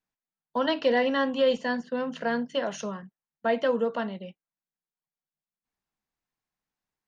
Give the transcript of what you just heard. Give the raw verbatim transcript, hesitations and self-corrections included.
Honek eragin handia izan zuen Frantzia osoan, baita Europan ere.